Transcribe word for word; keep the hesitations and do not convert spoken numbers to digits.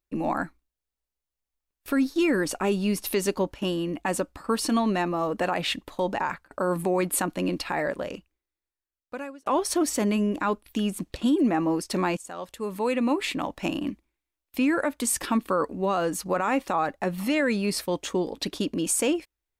anymore. For years, I used physical pain as a personal memo that I should pull back or avoid something entirely. But I was also sending out these pain memos to myself to avoid emotional pain. Fear of discomfort was what I thought a very useful tool to keep me safe